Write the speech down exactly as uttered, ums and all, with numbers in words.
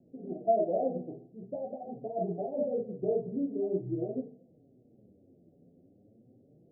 É lógico que está adaptado mais de dois milhões de anos